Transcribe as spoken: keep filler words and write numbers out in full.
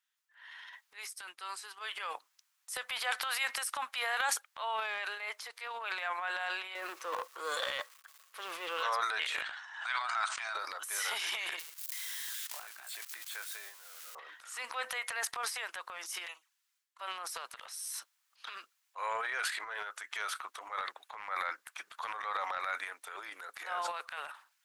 Listo, entonces voy yo. Cepillar tus dientes con piedras o beber leche que huele a mal aliento. Prefiero las no, leche. Digo las piedras, la piedra. Sí. Se picha así, no, no, no. cincuenta y tres por ciento coinciden con nosotros. Obvio, es que imagínate que asco tomar algo con, mal, con olor a mal aliento. Uy, no, qué asco. No, guacala.